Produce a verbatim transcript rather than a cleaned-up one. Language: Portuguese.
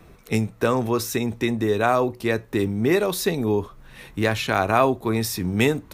Então você entenderá o que é temer ao Senhor e achará o conhecimento